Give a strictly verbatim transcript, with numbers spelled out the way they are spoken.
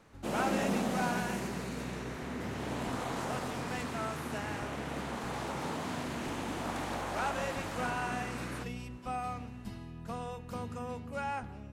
Cry, sleep on cold, cold, cold ground.